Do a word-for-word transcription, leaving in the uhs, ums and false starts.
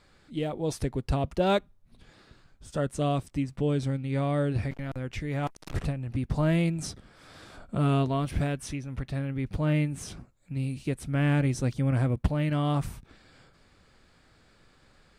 Yeah, we'll stick with Top Deck. Starts off, these boys are in the yard, hanging out in their treehouse, pretending to be planes. Uh, Launchpad sees them pretending to be planes, and he gets mad. He's like, you want to have a plane off?